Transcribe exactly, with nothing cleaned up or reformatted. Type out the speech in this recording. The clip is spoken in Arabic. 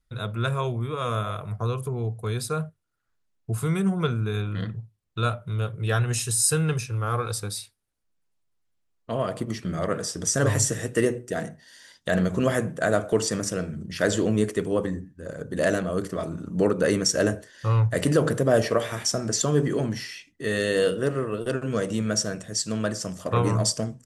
من قبلها وبيبقى محاضرته كويسة. وفي منهم اللي مم. لا م- يعني مش السن مش المعيار الأساسي. اه اكيد مش من المعيار الاساسي، بس انا اه. بحس الحته ديت يعني. يعني لما يكون واحد قاعد على الكرسي مثلا مش عايز يقوم يكتب هو بال... بالقلم او يكتب على البورد اي مساله، اه. اكيد لو كتبها هيشرحها احسن، بس هو ما بيقومش. آه، غير غير المعيدين مثلا تحس ان هم لسه متخرجين طبعا. اصلا.